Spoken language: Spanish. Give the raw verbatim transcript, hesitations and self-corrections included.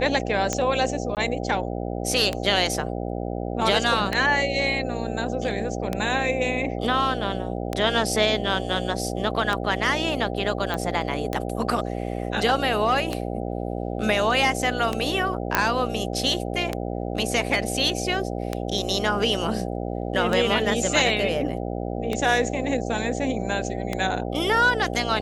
es la que va sola, hace su vaina y chao. Sí, yo esa. No yo hablas no... con nadie, no, no socializas con nadie. No, no, no. Yo no sé, no, no, no, no conozco a nadie y no quiero conocer a nadie tampoco. Yo me voy, me voy a hacer lo mío, hago mi chiste, mis ejercicios y ni nos vimos. Nos y vemos mira, la semana sé, que viene. Ni sabes quiénes están en ese gimnasio ni nada. No, no tengo